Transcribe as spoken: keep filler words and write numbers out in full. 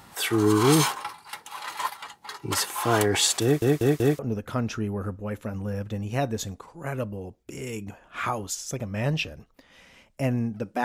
through these fire sticks into the country where her boyfriend lived, and he had this incredible big house. It's like a mansion. And the back